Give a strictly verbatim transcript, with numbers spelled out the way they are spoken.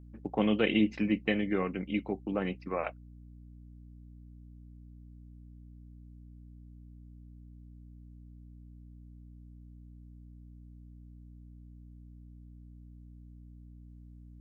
bu konuda eğitildiklerini gördüm ilkokuldan itibaren.